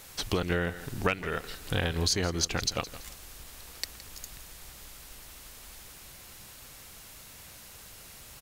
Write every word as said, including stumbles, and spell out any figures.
to Blender render, and we'll see how this turns out.